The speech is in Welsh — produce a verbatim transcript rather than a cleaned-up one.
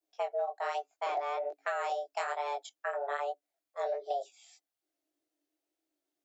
cefnogaeth felen, cae, garej, angau ymhlith.